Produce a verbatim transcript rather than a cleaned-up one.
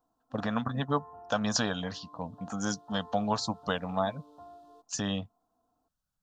Porque en un principio también soy alérgico, entonces me pongo súper mal. Sí,